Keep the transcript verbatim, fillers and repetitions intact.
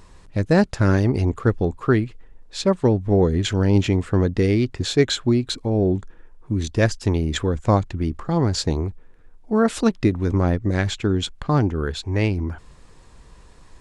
At that time, in Cripple Creek, several boys ranging from a day to six weeks old, whose destinies were thought to be promising, were afflicted with my master's ponderous name.